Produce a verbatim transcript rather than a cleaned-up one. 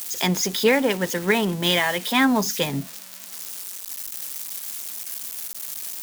and secured it with a ring made out of camel skin.